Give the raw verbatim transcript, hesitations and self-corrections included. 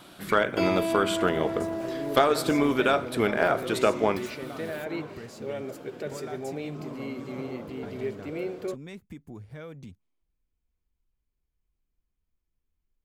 Fret and then the first string open. If I was to move it up to an F, just up one. To make people healthy.